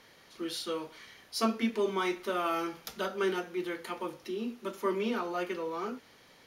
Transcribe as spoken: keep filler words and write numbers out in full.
So some people might, uh, that might not be their cup of tea, but for me, I like it a lot.